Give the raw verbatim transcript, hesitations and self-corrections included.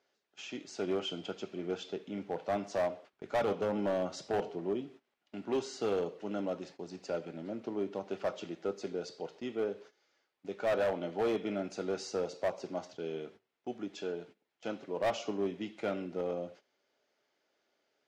și serioși în ceea ce privește importanța pe care o dăm sportului. În plus, punem la dispoziția evenimentului toate facilitățile sportive de care au nevoie, bineînțeles, spațiile noastre publice, centrul orașului, weekend,